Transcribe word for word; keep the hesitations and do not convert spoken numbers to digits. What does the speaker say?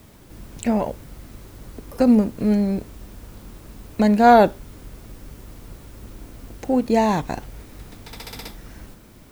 ก็ก็มันมันก็พูดยากอะ